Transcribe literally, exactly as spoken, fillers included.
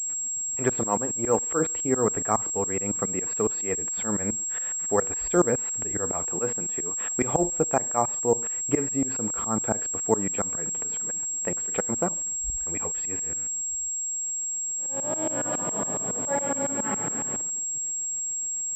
In just a moment, you'll first hear with the gospel reading from the associated sermon for the service that you're about to listen to. We hope that that gospel gives you some context before you jump right into the sermon. Thanks for checking us out, and we hope to see you soon.